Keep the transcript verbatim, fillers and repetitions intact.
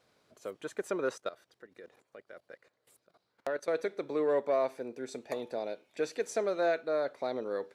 So just get some of this stuff. It's pretty good, like that thick. So. Alright, so I took the blue rope off and threw some paint on it. Just get some of that uh, climbing rope.